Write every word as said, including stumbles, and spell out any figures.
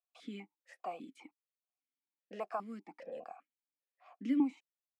стоите. Для кого эта книга? Для мужчин.